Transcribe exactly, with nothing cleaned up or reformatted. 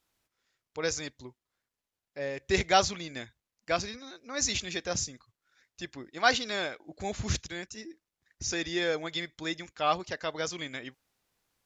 Por exemplo, é, ter gasolina. Gasolina não existe no G T A cinco. Tipo, imagina o quão frustrante seria uma gameplay de um carro que acaba a gasolina. E